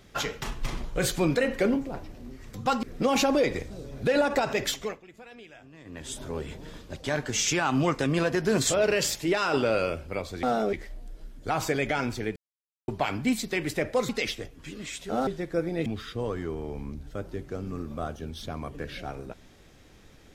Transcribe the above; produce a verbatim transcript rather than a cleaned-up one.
Ce? Îți spun drept că nu-mi place. Bag... Nu așa, băiete. De la cap scropului, fără milă. Nene, Stroi, dar chiar că și am multă milă de dânsul. Fără stială, vreau să zic. Lasă eleganțele. Bandiții trebuie să te porțitește. Bine știu. Uite că vine mușoiul, fate că nu-l bagi în seamă pe șarla.